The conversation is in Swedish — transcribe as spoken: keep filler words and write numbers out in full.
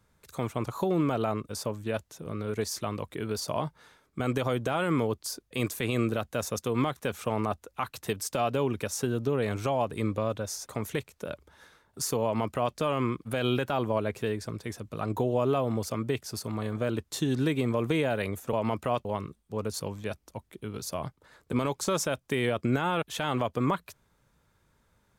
konfrontation mellan Sovjet och nu Ryssland och U S A. Men det har ju däremot inte förhindrat dessa stormakter från att aktivt stödja olika sidor i en rad inbördes konflikter. Så om man pratar om väldigt allvarliga krig som till exempel Angola och Mozambique, så såg man ju en väldigt tydlig involvering från om man pratar om både Sovjet och U S A. Det man också har sett är ju att när kärnvapenmakt